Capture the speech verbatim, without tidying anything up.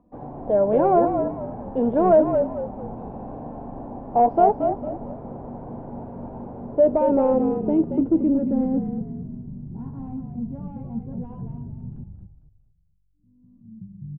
There we are. Enjoy. Also, say bye, Mom. Thanks for cooking with us.